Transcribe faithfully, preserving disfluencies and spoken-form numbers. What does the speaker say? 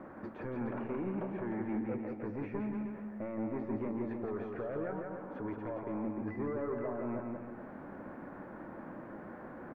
Turn the key to the X position, and this again is for Australia, so we type in zero one